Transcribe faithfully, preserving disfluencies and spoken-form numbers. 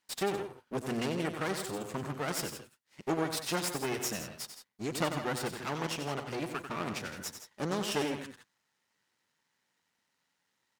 Two, with the Name Your Price tool from Progressive. It works just the way it sounds. You tell Progressive how much you want to pay for car insurance, and they'll show you